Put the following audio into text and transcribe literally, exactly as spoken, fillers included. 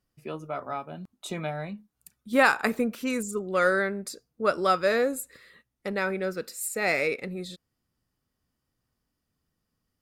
feels about Robin to Mary. Yeah, I think he's learned what love is, and now he knows what to say, and he's just